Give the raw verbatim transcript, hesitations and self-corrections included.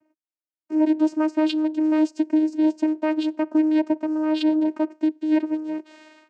Наряду с массажной гимнастикой известен также такой метод омоложения, как тейпирование.